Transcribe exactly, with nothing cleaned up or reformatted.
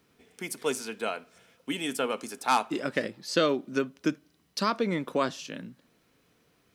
pizza places are done. We need to talk about pizza topping. Okay, so the the topping in question